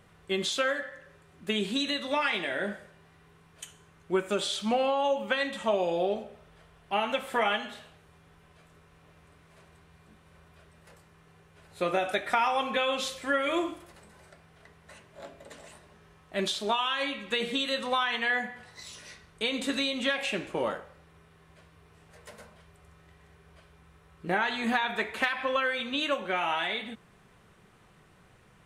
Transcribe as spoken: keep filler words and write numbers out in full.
Insert the heated liner with a small vent hole on the front so that the column goes through, and slide the heated liner into the injection port. Now you have the capillary needle guide